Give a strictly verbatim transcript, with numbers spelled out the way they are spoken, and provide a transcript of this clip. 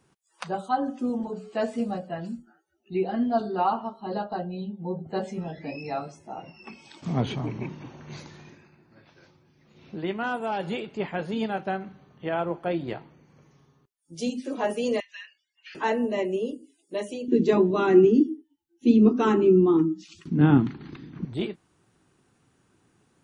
دخلت مبتسمة لأن الله خلقني مبتسمة يا أستاذ. ما شاء الله. لماذا جئت حزينة يا رقية؟ جئت حزينة أنني نسيت جوالي في مكان ما. نعم. جئت